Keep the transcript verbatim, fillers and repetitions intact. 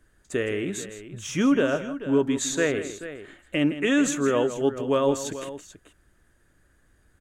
days, Judah will be saved, and Israel will dwell secure.